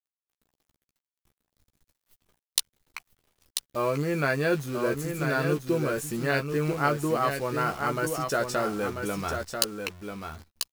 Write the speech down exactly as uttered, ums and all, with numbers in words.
Mina nye du le titina no to me si miate ŋu ado afɔ na ame si tsatsa le blema.